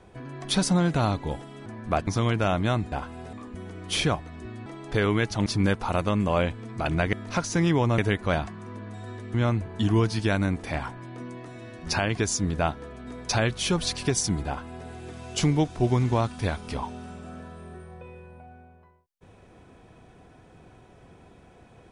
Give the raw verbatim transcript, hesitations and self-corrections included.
최선을 다하고 만성을 다하면 나. 취업, 배움의 정신내 바라던 널 만나게 학생이 원하게 될 거야. 그러면 이루어지게 하는 대학. 잘 겠습니다. 잘 취업시키겠습니다. 충북보건과학대학교.